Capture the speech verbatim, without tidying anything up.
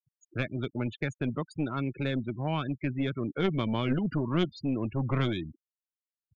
Strecken sich um den Kästen Büchsen an, klemmen sich Haar ins Gesicht und immer mal Luto rülpsen und to grüllen.